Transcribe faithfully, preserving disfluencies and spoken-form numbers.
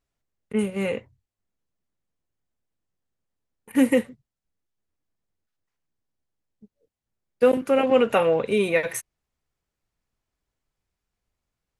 ええ、ええ。ジョン・トラボルタもいい役者。